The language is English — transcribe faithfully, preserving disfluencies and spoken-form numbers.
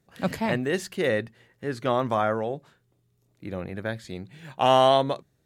Okay. And this kid has gone viral. You don't need a vaccine. Um,